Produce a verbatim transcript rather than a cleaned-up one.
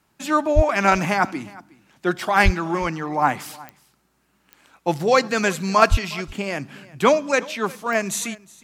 miserable and unhappy. They're trying to ruin your life. Avoid them as much as you can. Don't let your friends see